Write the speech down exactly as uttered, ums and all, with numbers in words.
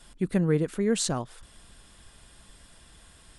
You can read it for yourself.